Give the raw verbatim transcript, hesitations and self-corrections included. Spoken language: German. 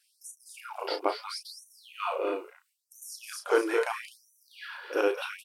Und das macht das, äh, das können Hacker äh,